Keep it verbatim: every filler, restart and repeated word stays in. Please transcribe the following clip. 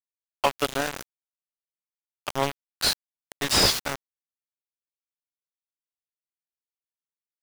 of the land amongst his family.